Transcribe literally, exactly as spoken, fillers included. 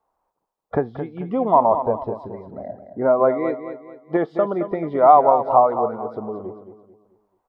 Because you, you do want authenticity in there. You know, like, it, there's so many things you, oh, well, it's Hollywood and it's a movie.